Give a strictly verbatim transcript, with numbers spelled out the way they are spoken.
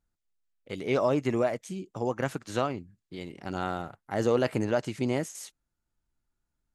الاي اي دلوقتي هو جرافيك ديزاين. يعني انا عايز اقول لك ان دلوقتي في ناس